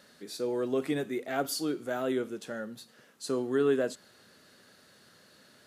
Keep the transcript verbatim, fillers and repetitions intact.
So we're looking at the absolute value of the terms. So really that's